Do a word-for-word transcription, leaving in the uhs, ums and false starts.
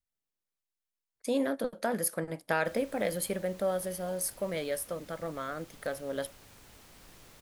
Sí, no, total, desconectarte y para eso sirven todas esas comedias tontas románticas o las